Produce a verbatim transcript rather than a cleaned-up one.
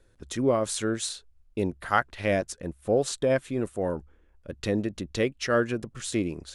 The two officers, in cocked hats and full staff uniform, attended to take charge of the proceedings.